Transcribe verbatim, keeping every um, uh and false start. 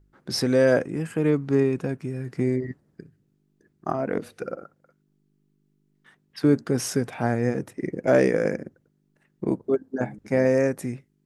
بس اللي هي يخرب بيتك يا كي. عرفت. سويت قصة حياتي، أيوة أيوة. وكل حكاياتي.